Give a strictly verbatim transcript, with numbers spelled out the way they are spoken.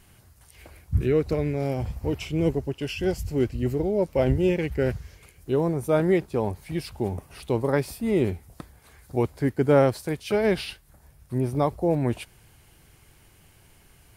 И вот он очень много путешествует, Европа, Америка, и он заметил фишку, что в России, вот ты когда встречаешь незнакомый